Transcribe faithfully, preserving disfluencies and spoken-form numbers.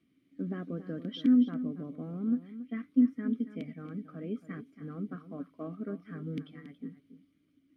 و با داداشم و با بابام رفتیم سمت تهران، کارای ثبت نام و خوابگاه رو تموم کردیم.